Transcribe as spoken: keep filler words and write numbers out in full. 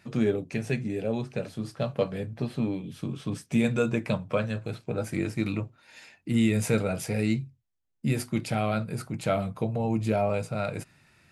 Tuvieron que seguir a buscar sus campamentos, su- su- sus tiendas de campaña, pues por así decirlo, y encerrarse ahí. Y escuchaban, escuchaban cómo aullaba esa,